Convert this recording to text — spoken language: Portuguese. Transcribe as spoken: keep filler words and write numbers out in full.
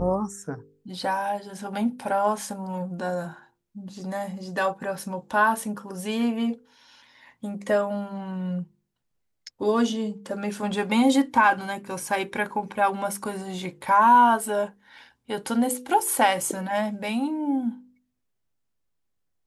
Nossa. Já, já sou bem próximo da de, né, de dar o próximo passo, inclusive. Então, hoje também foi um dia bem agitado, né? Que eu saí para comprar algumas coisas de casa. Eu tô nesse processo, né? Bem